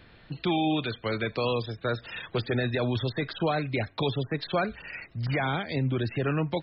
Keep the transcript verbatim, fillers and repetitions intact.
Tú, después de todas estas cuestiones de abuso sexual, de acoso sexual, ya endurecieron un poco